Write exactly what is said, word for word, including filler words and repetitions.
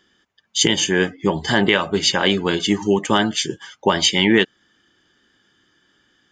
现时咏叹调被狭义为几乎专指管弦乐。